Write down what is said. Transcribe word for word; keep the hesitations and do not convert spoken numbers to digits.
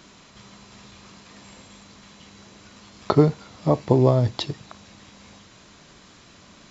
к оплате